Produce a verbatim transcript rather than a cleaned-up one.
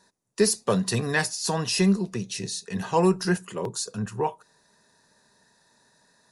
This bunting nests on shingle beaches, in hollow drift logs and rock.